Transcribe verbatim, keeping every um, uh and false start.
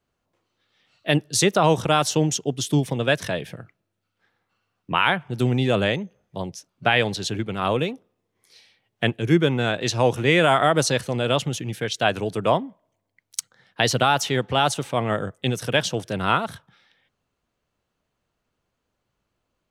En zit de Hoge Raad soms op de stoel van de wetgever? Maar dat doen we niet alleen, want bij ons is Ruben Houweling. En Ruben uh, is hoogleraar arbeidsrecht aan de Erasmus Universiteit Rotterdam. Hij is raadsheer plaatsvervanger in het gerechtshof Den Haag.